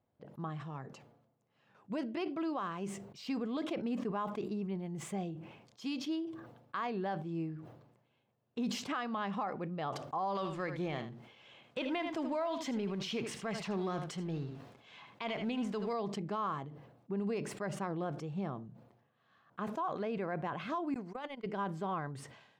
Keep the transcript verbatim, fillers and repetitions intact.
my heart. With big blue eyes, she would look at me throughout the evening and say, Gigi, I love you. Each time my heart would melt all over again. It meant the world to me when she expressed her love to me. And it means the world to God when we express our love to Him. I thought later about how we run into God's arms